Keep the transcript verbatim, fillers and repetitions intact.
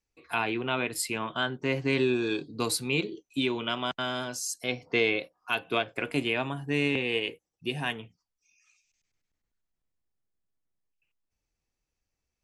Hay una versión antes del dos mil y una más este, actual. Creo que lleva más de diez años.